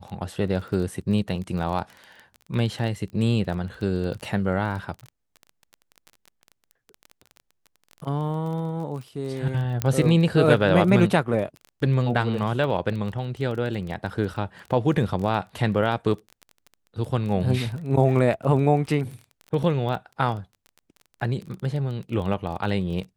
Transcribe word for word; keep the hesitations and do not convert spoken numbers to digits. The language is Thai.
ของออสเตรเลียคือซิดนีย์แต่จริงๆแล้วอ่ะไม่ใช่ซิดนีย์แต่มันคือแคนเบอร์ราครับอ๋อโอเคใช่เพเอราะซิดอนีย์นี่เอคืออแบบแบบไม่ไม่ว่าเมืองรู้จักเลยอะเป็นเมืองงงเลยดังเนาะแล้วบอกว่าเป็นเมืองท่องเที่ยวด้วยอะไรเงี้ยแต่คือเขาพอพูดถึงคำว่าแคนเบอร์ราปุ๊บทุกคนงง เฮ้ยงงเลยอะผมงงจริงทุกคนงงว่าอ้าวอันนี้ไม่ใช่เมืองหลวงหรอกเหรออะไรอย่างงี้